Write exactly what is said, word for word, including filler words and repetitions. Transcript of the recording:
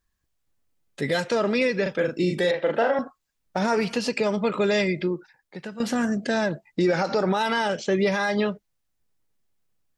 Te quedaste dormido y te, desper- y te despertaron. Ajá, viste ese que vamos para el colegio y tú, ¿qué está pasando y tal? Y ves a tu hermana hace diez años.